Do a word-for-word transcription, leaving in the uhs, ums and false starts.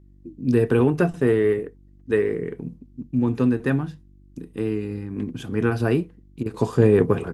de preguntas de, de un montón de temas. Eh, o sea, míralas ahí y escoge pues, la